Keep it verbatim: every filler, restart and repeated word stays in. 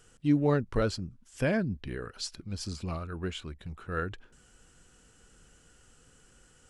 "You weren't present then, dearest," Missus Lowder richly concurred.